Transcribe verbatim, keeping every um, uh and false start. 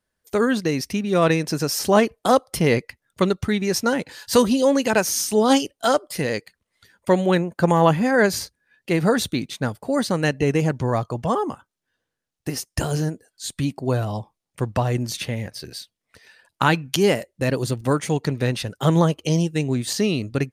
Thursday's T V audience is a slight uptick from the previous night. So he only got a slight uptick from when Kamala Harris gave her speech. Now, of course, on that day, they had Barack Obama. This doesn't speak well for Biden's chances. I get that it was a virtual convention, unlike anything we've seen. But